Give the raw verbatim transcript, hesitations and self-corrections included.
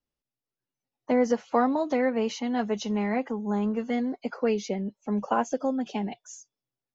There is a formal derivation of a generic Langevin equation from classical mechanics.